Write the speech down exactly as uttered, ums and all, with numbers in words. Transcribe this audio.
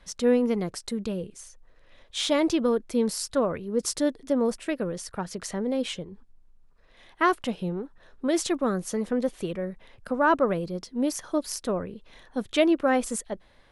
during the next two days. Shantyboat-themed story withstood the most rigorous cross-examination. After him, Mister Bronson from the theater corroborated Miss Hope's story of Jenny Brice's